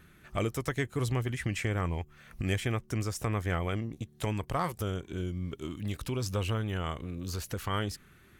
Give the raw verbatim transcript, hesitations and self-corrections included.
Ale to tak jak rozmawialiśmy dzisiaj rano, ja się nad tym zastanawiałem i to naprawdę y, niektóre zdarzenia ze Stefańsk